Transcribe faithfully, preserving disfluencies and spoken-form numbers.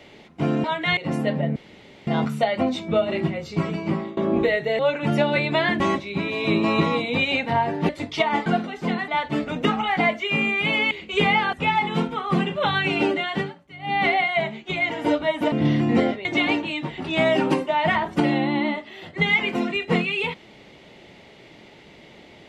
seven نقصدش بار کجی بده روتای من جیب هر تو کت و خوشحالت رو دور نجیب یه از گلومون پایین نرفته یه روزو بزن نمی جنگیم یه روز